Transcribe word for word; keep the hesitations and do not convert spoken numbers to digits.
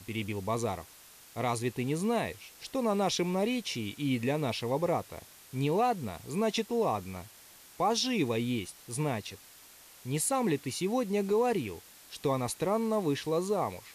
— перебил Базаров. «Разве ты не знаешь, что на нашем наречии и для нашего брата не ладно, значит ладно, поживо есть, значит? Не сам ли ты сегодня говорил, что она странно вышла замуж,